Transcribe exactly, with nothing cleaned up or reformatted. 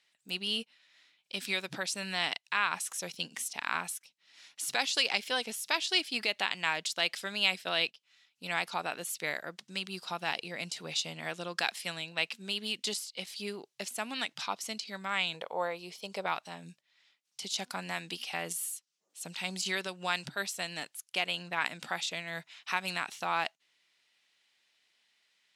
Maybe if you're the person that asks or thinks to ask, especially, I feel like, especially if you get that nudge, like for me, I feel like, you know, I call that the spirit, or maybe you call that your intuition or a little gut feeling. Like maybe just if you, if someone like pops into your mind or you think about them, to check on them, because sometimes you're the one person that's getting that impression or having that thought.